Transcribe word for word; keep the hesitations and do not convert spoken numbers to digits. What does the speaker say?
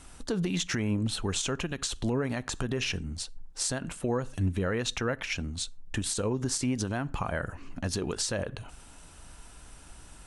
Most of these dreams were certain exploring expeditions sent forth in various directions to sow the seeds of empire, as it was said.